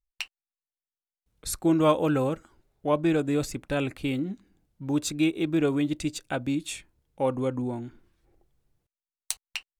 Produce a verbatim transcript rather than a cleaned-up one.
Skundwa olor, wabiro dhi osiptal kiny, buchgi ibiro winj tich abich, odwa duong'.